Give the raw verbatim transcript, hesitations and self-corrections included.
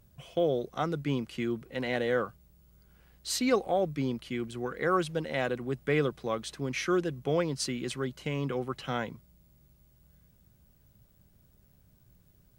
hole on the beam cube and add air. Seal all beam cubes where air has been added with bailer plugs to ensure that buoyancy is retained over time.